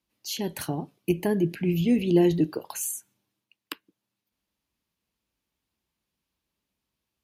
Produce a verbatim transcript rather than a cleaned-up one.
Chiatra est un des plus vieux villages de Corse.